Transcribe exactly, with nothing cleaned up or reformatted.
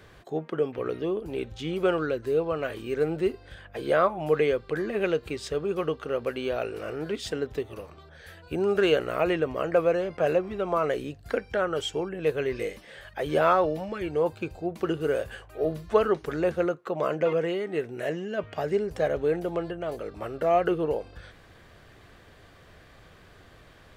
கூப்பிடும் பொழுது நீர் ஜீவனுள்ள தேவனாய் இருந்து ஐயா உம்முடைய பிள்ளைகளுக்கு செவி கொடுக்கிறபடியால் நன்றி செலுத்துகிறோம். இன்றைய நாளிலும் ஆண்டவரே பலவிதமான இக்கட்டான சூழ்நிலைகளிலே ஐயா உம்மை நோக்கி கூப்பிடுகிற ஒவ்வொரு பிள்ளைகளுக்கும் ஆண்டவரே நீர் நல்ல பதில் தர வேண்டுமென்று நாங்கள் மன்றாடுகிறோம்.